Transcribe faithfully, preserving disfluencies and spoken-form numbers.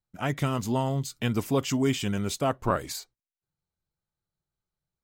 Icon's loans, and the fluctuation in the stock price.